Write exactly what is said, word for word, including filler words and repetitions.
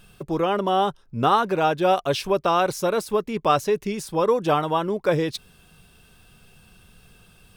પુરાણમાં, નાગ રાજા અશ્વતાર સરસ્વતી પાસેથી સ્વરો જાણવાનું કહે છે.